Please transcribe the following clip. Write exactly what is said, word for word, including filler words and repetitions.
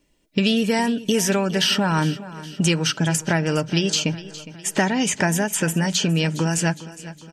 Вивиан из рода Шиан. Девушка расправила плечи, стараясь казаться значимее в глазах